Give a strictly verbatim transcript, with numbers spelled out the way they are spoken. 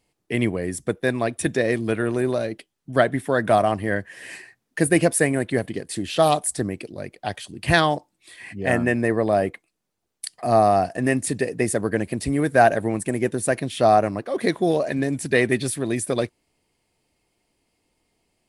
anyways. But then like today, literally like right before I got on here, because they kept saying like you have to get two shots to make it like actually count. Yeah. And then they were like, uh, and then today they said we're going to continue with that. Everyone's going to get their second shot. I'm like, okay, cool. And then today they just released the like